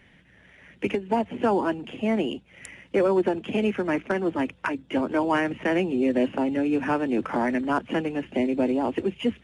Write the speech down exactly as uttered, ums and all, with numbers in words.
because that's so uncanny. It was uncanny for my friend was like, I don't know why I'm sending you this. I know you have a new car, and I'm not sending this to anybody else. It was just